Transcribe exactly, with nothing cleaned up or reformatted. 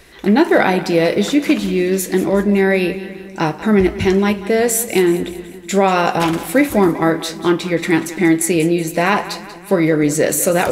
Another idea is you could use an ordinary uh, permanent pen like this and draw um, freeform art onto your transparency and use that for your resist. So that